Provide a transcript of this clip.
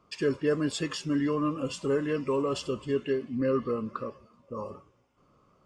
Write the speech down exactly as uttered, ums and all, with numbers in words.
stellt der mit sechs Millionen Australian Dollars dotierte Melbourne Cup dar.